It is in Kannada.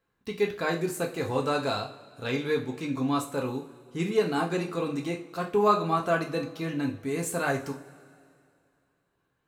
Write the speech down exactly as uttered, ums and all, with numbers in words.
ಟಿಕೆಟ್ ಕಾಯ್ದಿರ್ಸಕ್ಕೆ ಹೋದಾಗ ರೈಲ್ವೆ ಬುಕಿಂಗ್ ಗುಮಾಸ್ತರು ಹಿರಿಯ ನಾಗರಿಕರೊಂದಿಗೆ ಕಟುವಾಗ್ ಮಾತಾಡಿದ್ದನ್ ಕೇಳ್ ನಂಗ್ ಬೇಸರ ಆಯ್ತು.